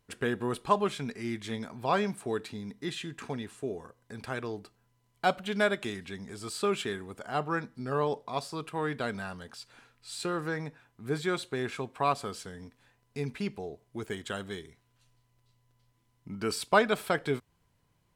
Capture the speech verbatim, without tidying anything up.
Which paper was published in Aging, Volume fourteen, Issue twenty-four, entitled Epigenetic Aging is Associated with Aberrant Neural Oscillatory Dynamics Serving Visuospatial Processing in People with H I V. Despite effective